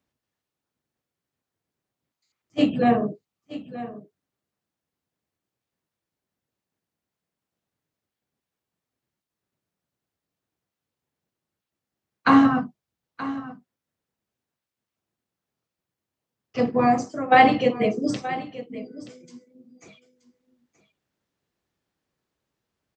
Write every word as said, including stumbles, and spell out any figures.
Sí, claro, sí, claro. Ajá, ajá. Que puedas probar y que te guste. Y que te guste.